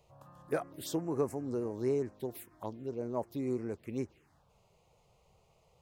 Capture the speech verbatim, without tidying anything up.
Ja, sommigen vonden dat heel tof, anderen natuurlijk niet.